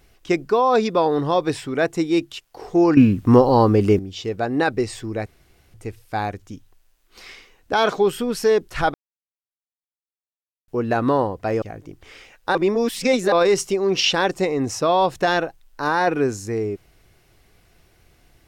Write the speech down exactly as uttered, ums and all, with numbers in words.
که گاهی با اونها به صورت یک کل معامله میشه و نه به صورت فردی. در خصوص تبع علما بیان کردیم. ابی موسی بایستی اون شرط انصاف در عرض